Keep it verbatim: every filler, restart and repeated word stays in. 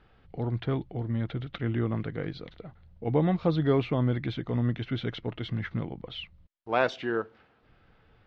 ორ ნული ორი ტრილიონამდე გაიზარდა. ობამამ ხაზი გაუსვა ამერიკის ეკონომიკისთვის ექსპორტის მნიშვნელობას. Last year